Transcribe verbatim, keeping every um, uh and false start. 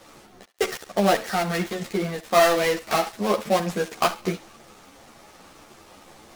six electron radius getting as far away as possible, it forms this octet.